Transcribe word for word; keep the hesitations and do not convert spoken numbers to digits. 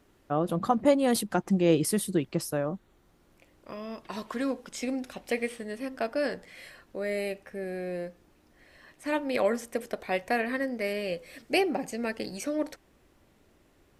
어, 좀 컴패니언십 같은 게 있을 수도 있겠어요. 아, 아, 그리고 그 지금 갑자기 드는 생각은 왜 그 사람이 어렸을 때부터 발달을 하는데 맨 마지막에 이성으로